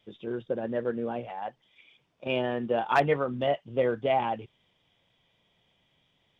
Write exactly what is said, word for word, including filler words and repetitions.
sisters that I never knew I had. And uh, I never met their dad.